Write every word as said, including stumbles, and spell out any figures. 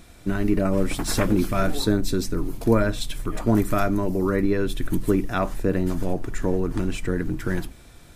ninety dollars and seventy-five cents is the request for twenty-five mobile radios to complete outfitting of all patrol, administrative, and transport.